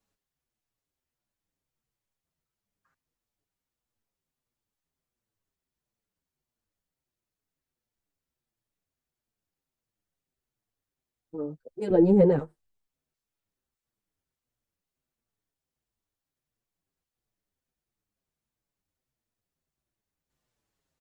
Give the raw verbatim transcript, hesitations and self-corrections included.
Ừ. Như là như thế nào?